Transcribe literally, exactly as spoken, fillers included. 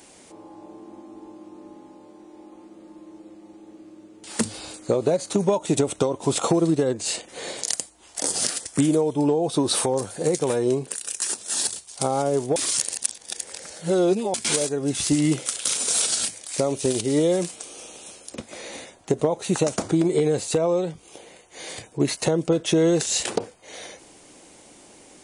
So that's two boxes of Torcus curvidens binodulosus for egg laying. I wonder whether we see something here. The boxes have been in a cellar with temperatures